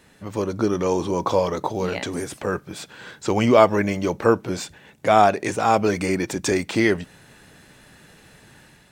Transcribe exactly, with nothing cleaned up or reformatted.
For the good of those who are called according yes. to his purpose. So when you operate in your purpose, God is obligated to take care of you.